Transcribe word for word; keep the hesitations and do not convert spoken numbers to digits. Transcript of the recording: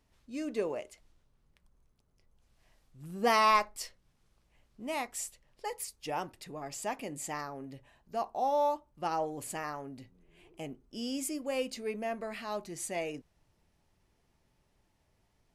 You do it. That. Next, let's jump to our second sound, the aw vowel sound. An easy way to remember how to say